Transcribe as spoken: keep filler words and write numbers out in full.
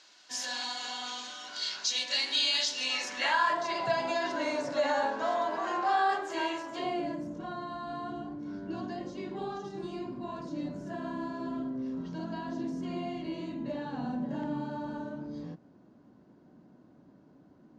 Чей-то нежный взгляд, чей-то нежный взгляд, но вырваться из детства. Но до чего ж не хочется, что даже все ребята